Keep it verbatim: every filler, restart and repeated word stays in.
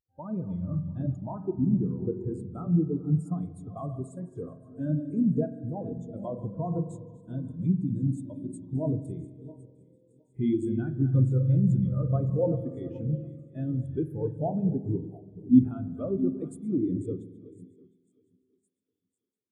Pioneer and market leader with his valuable insights about the sector and in-depth knowledge about the products and maintenance of its quality. He is an agriculture engineer by qualification, and before forming the group, he had wealth of experience of